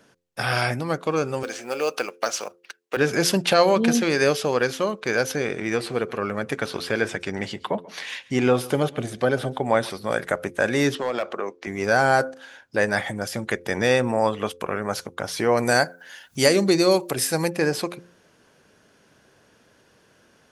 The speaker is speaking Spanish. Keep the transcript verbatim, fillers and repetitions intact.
Ay, no me acuerdo del nombre, si no luego te lo paso. Pero es, es un chavo que hace Sí. videos sobre eso, que hace videos sobre problemáticas sociales aquí en México. Y los temas principales son como esos, ¿no? El capitalismo, la productividad, la enajenación que tenemos, los problemas que ocasiona. Y hay un video precisamente de eso que